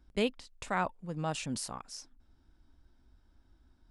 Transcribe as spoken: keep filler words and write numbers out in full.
Baked trout with mushroom sauce.